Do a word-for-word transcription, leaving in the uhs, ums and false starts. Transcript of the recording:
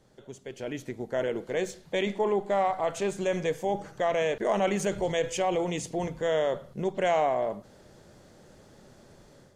Cu specialiștii cu care lucrez, pericolul ca acest lemn de foc, care pe o analiză comercială unii spun că nu prea